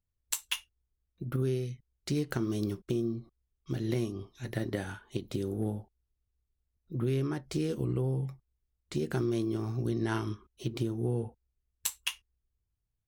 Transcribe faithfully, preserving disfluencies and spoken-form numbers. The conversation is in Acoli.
Dwe tye ka menyo piny maleng adada idye wor. Dwe ma tye olu tye ka menyo wi nam idye wor.